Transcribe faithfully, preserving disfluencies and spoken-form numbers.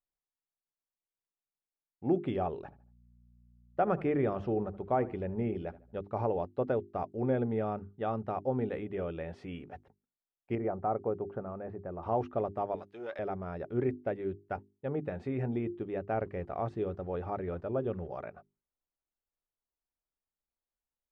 Lukijalle. Tämä kirja on suunnattu kaikille niille, jotka haluavat toteuttaa unelmiaan ja antaa omille ideoilleen siivet. Kirjan tarkoituksena on esitellä hauskalla tavalla työelämää ja yrittäjyyttä ja miten siihen liittyviä tärkeitä asioita voi harjoitella jo nuorena.